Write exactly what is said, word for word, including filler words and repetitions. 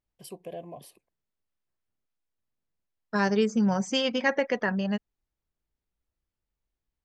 súper hermoso. Padrísimo. Sí, fíjate que también